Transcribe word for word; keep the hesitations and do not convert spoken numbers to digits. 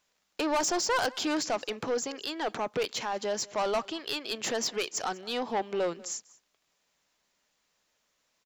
It was also accused of imposing inappropriate charges for locking in interest rates on new home loans.